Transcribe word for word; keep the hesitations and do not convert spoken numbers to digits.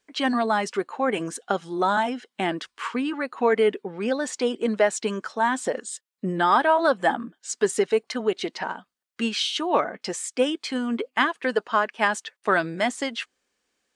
generalized recordings of live and pre-recorded real estate investing classes, not all of them specific to Wichita. Be sure to stay tuned after the podcast for a message